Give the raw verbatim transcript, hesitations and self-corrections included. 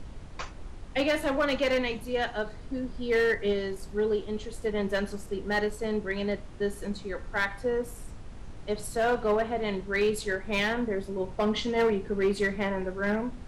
I guess I want to get an idea of who here is really interested in dental sleep medicine, bringing it, this into your practice. If so, go ahead and raise your hand. There's a little function there where you can raise your hand in the room.